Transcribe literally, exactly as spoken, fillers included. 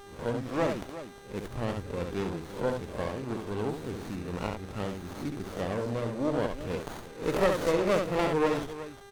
On Drake, a passer building Spotify, which will also see them advertise the superstar on their warm-up kit. It's a collaboration